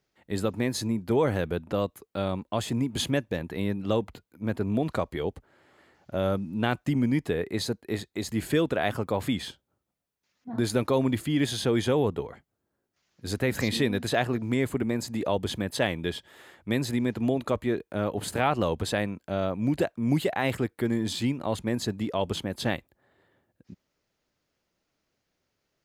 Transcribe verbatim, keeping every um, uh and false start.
is dat mensen niet doorhebben dat um, als je niet besmet bent en je loopt met een mondkapje op, um, na tien minuten is, het, is, is die filter eigenlijk al vies. Ja. Dus dan komen die virussen sowieso al door. Dus het heeft geen zin. Het is eigenlijk meer voor de mensen die al besmet zijn. Dus mensen die met een mondkapje uh, op straat lopen, zijn, uh, moeten, moet je eigenlijk kunnen zien als mensen die al besmet zijn.